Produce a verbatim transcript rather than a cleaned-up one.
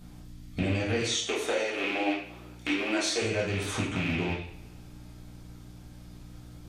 Me ne resto fermo in una sera del futuro.